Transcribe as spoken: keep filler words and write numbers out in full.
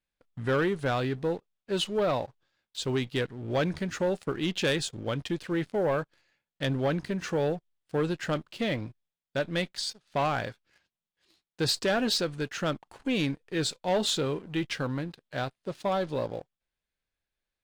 very valuable as well. So we get one control for each ace, one, two, three, four, and one control for the trump king. That makes five. The status of the trump queen is also determined at the five level.